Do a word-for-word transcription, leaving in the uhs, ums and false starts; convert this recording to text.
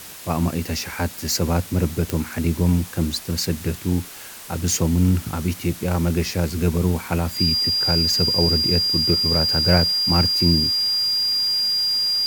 በአማኢታ ሸሓት ሰባት መረበቶም ሓዲጎም ከም ዝተሰደቱ አብሶምን አብ ኢትዮጵያ መገሻ ዝገበሩ ሓላፊ ትካል ሰብአዊ ረድኤት ውድብ ሕብራት ሃገራት ማርቲን